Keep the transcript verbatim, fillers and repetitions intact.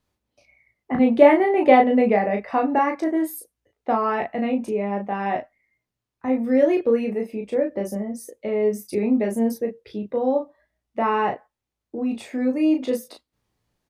And again and again and again, I come back to this thought and idea that I really believe the future of business is doing business with people that we truly just